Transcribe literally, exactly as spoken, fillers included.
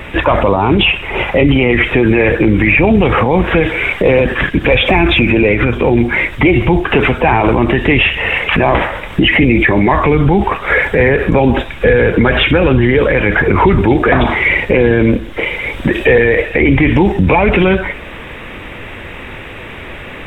Catalaans. En die heeft een, een bijzonder grote uh, prestatie geleverd om dit boek te vertalen. Want het is, nou, misschien niet zo'n makkelijk boek. Uh, want, uh, maar het is wel een heel erg goed boek. En uh, uh, in dit boek buitelen